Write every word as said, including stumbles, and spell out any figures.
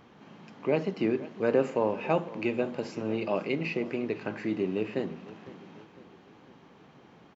Gratitude, whether for help given personally or in shaping the country they live in.